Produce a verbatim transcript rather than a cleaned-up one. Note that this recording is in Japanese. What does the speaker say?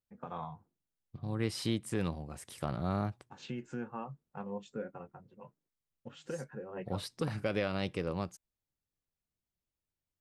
かな。俺 シーツー の方が好きかな。あ、シーツー 派あの、おしとやかな感じの。おしとやかではないか。おしとやかではないけど、まあ、